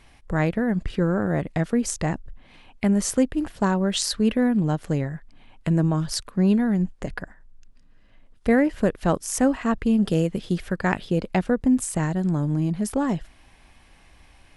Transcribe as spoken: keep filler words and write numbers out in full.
brighter and purer at every step, and the sleeping flowers sweeter and lovelier, and the moss greener and thicker. Fairyfoot felt so happy and gay that he forgot he had ever been sad and lonely in his life.